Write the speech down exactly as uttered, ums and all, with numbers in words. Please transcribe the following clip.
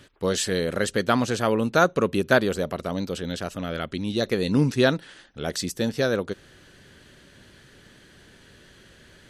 Pues eh, respetamos esa voluntad. Propietarios de apartamentos en esa zona de La Pinilla que denuncian la existencia de lo que